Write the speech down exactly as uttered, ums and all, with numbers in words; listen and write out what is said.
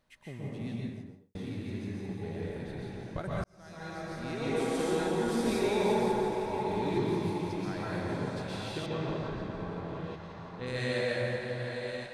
escondidas e cobertas, para que eu sou o Senhor, Deus de Israel, te chama. É